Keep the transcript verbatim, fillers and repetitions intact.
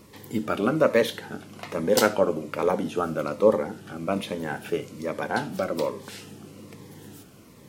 I parlant de pesca, també recordo que l'avi Joan de la Torre em va ensenyar a fer i a parar barbols.